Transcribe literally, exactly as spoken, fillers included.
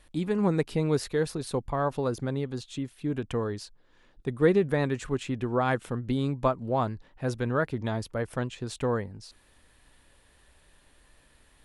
Even when the king was scarcely so powerful as many of his chief feudatories, the great advantage which he derived from being but one has been recognized by French historians.